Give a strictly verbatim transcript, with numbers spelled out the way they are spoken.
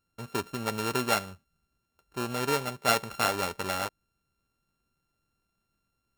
หนังสือพิมพ์วันนี้หรือยังดูไหมเรื่องนั้นกลายเป็นข่าวใหญ่ไปแล้ว